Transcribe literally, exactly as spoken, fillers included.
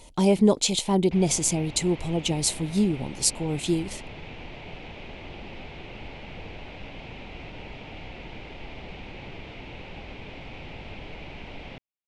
I have not yet found it necessary to apologize for you on the score of youth.